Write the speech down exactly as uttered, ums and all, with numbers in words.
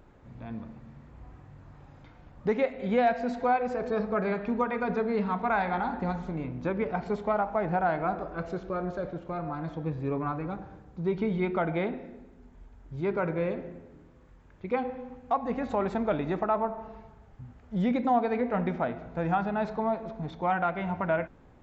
Ten by, देखिए ये x square इस एक्स स्क्वायर कटेगा, क्यों कटेगा, जब ये यहाँ पर आएगा ना, ध्यान से सुनिए, जब ये एक्स स्क्वायर आपका इधर आएगा तो एक्स स्क्वायर में से एक्स स्क्वायर माइनस होकर जीरो बना देगा। तो देखिए ये कट गए, ये कट गए, ठीक है। अब देखिए सॉल्यूशन कर लीजिए फटाफट, ये कितना हो गया देखिए ट्वेंटी फाइव। तो ध्यान से ना इसको मैं स्क्वायर हटा के यहाँ पर डायरेक्ट